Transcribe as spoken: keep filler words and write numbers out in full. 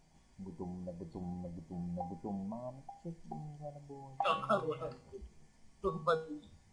Gutom na gutom na gutom na gutom. Mga check din ka na buhay. Kakawa. Tumati.